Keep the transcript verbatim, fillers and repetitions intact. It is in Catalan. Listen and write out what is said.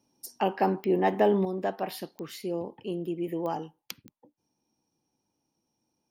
El Campionat del món de persecució individual.